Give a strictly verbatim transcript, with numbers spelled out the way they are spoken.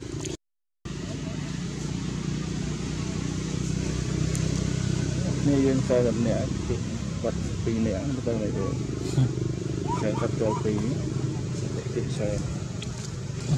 นี่ยังใส่แบบเนี้ยวัดปีเนี้ยไม่ต้องอะไรเลยใช้สักตัวปีติดใช้